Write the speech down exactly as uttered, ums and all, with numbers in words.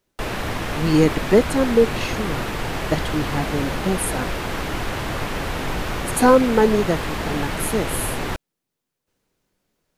we had better make sure that we have M-Pesa, some money that we can access